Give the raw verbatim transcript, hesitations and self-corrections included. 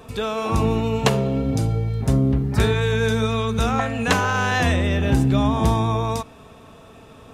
Don't till the night is gone.